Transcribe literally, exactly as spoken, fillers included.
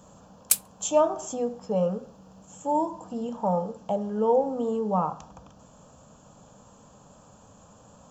Cheong Siew Keong, Foo Kwee Horng and Lou Mee Wah.